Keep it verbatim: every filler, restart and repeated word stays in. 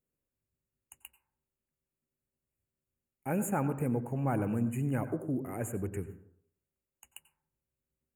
An samu taimakon malaman jinya uku a asibitin.